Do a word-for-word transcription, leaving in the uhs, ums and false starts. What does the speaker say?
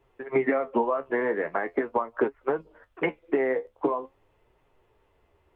milyar dolar nerede? Merkez Bankası'nın tek de kural